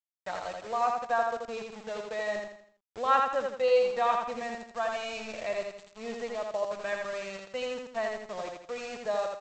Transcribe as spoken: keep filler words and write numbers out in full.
got like lots of applications open, lots of big documents running, and it's using up all the memory. Things tend to like freeze up